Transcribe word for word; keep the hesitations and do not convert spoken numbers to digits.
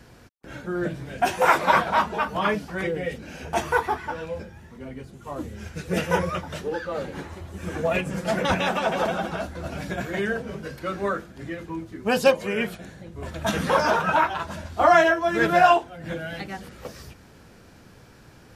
Encouragement. Mine's great game. So, we gotta get some card in. Little card in. Reader, good work. You get a boom too. What's up, Steve? All right, everybody in the middle. I got it.